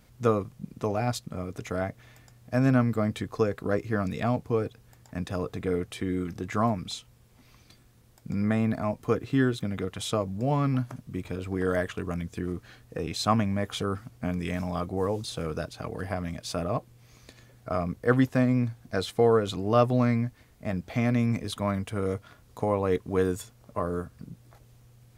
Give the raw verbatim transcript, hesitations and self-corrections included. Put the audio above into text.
the, the last note of the track. And then I'm going to click right here on the output and tell it to go to the drums. Main output here is going to go to sub one because we are actually running through a summing mixer in the analog world, so that's how we're having it set up. Um, everything as far as leveling and panning is going to correlate with our